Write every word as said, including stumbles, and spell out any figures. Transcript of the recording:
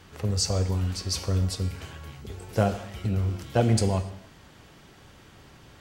from the sidelines as friends, and that, you know, that means a lot.